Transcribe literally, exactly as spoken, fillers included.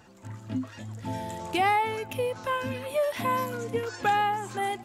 Gatekeeper, you held your breath.